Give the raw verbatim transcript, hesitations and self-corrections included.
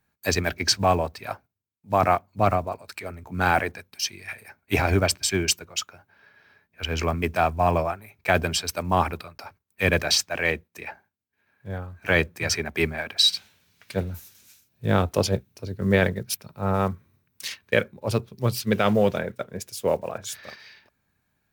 esimerkiksi valot ja vara, varavalotkin on niin kuin määritetty siihen ja ihan hyvästä syystä, koska jos ei sulla ole mitään valoa, niin käytännössä sitä on mahdotonta edetä sitä reittiä, ja. reittiä siinä pimeydessä. Kyllä. Joo, tosi, tosi kyllä mielenkiintoista. Ää, tiedä, osaat, muistatko mitään muuta niitä, niistä suomalaisista